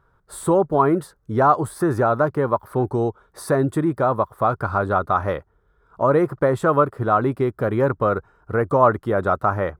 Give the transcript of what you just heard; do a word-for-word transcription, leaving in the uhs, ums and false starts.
سو points یا اس سے زیادہ کے وقفوں کو سنچری کا وقفہ کہا جاتا ہے اور ایک پیشہ ور کھلاڑی کے کیریئر پر ریکارڈ کیا جاتا ہے۔